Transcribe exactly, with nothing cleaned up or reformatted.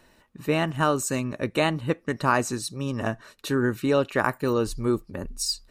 Van Helsing again hypnotizes Mina to reveal Dracula's movements.